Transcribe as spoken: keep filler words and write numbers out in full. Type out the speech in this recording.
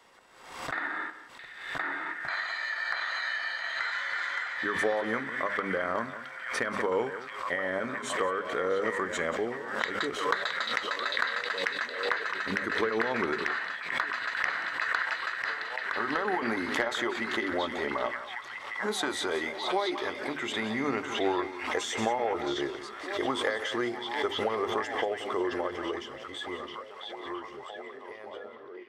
Your volume up and down, tempo, and start, uh, for example, like this. And you can play along with it. I remember when the Casio P K one came out. This is a quite an interesting unit for as small as it is. It was actually the, one of the first pulse code modulations, P C M versions.